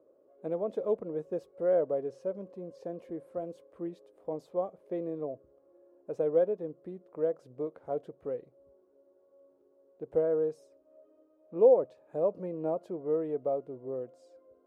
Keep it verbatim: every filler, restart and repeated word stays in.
And I want to open with this prayer by the seventeenth century French priest François Fénelon, as I read it in Pete Greig's book How to Pray. The prayer is, Lord, help me not to worry about the words,